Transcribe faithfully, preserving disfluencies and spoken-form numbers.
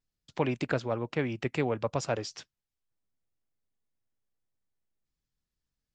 políticas o algo que evite que vuelva a pasar esto.